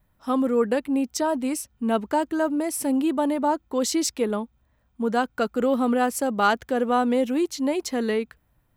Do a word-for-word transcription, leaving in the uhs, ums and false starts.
हम रोडक नीचाँ दिस नबका क्लबमे सङ्गी बनयबाक कोशिश कयलहुँ मुदा ककरो हमरासँ बात करबामे रूचि नहि छलैक।